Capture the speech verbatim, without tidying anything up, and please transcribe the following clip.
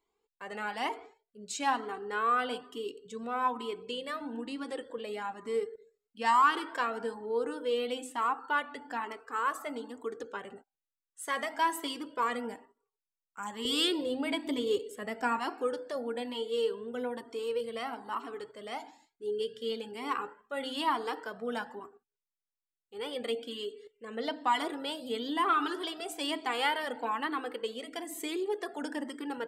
அதனால் இன்ஷா அல்லாஹ் நாளைக்கு ஜுமாவுடைய தினம் முடிவதற்குள்ளையாவது யாருக்காவது ஒரு வேளை சாப்பாட்டுக்கான காசை நீங்கள் கொடுத்து பாருங்கள், சதக்கா செய்து பாருங்கள். அதே நிமிடத்திலேயே சதக்காவை கொடுத்த உடனேயே உங்களோட தேவைகளை அல்லாஹ்விடத்தில் நீங்கள் கேளுங்க, அப்படியே அல்லாஹ் கபூலாக்குவான். ஏன்னா இன்றைக்கு நம்மள பலருமே எல்லா அமல்களையுமே செய்ய தயாராக இருக்கும், ஆனால் நம்மக்கிட்ட இருக்கிற செல்வத்தை கொடுக்கறதுக்கு நம்ம